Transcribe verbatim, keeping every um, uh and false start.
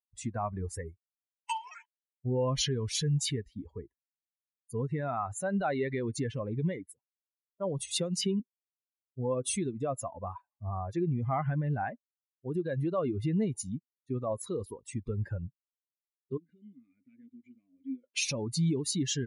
去 W C。 我是有深切体会的。昨天啊，三大爷给我介绍了一个妹子，让我去相亲。我去的比较早吧，啊，这个女孩还没来，我就感觉到有些内急，就到厕所去蹲坑。蹲坑啊，大家都知道，这个手机游戏是